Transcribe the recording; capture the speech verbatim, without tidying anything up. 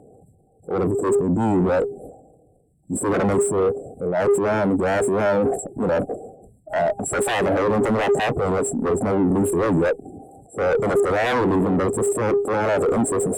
or whatever the case may be, but you still gotta make sure the lights are on, the gas is on, you know. Uh, so far, I haven't heard anything about Parkland. There's, there's no release there yet. So, and if they are releasing, they're just throwing out the interest and